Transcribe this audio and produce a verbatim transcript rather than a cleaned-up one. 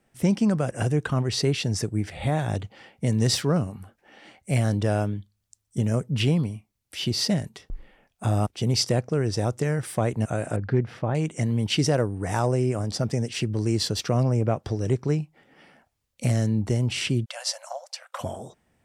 thinking about other conversations that we've had in this room. And, um, you know, Jamie, she sent. Uh, Jenny Steckler is out there fighting a, a good fight. And I mean, she's at a rally on something that she believes so strongly about politically. And then she does an altar call.